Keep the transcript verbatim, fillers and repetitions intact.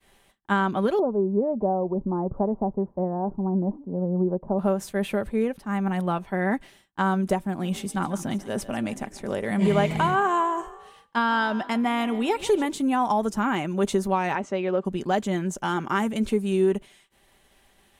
um, a little over a year ago with my predecessor, Farah, whom I miss dearly. We were co-hosts for a short period of time, and I love her. Um, definitely, she's not listening to this, but I may text her later and be like, ah. Um, and then we actually mention y'all all the time, which is why I say your local beat legends. Um, I've interviewed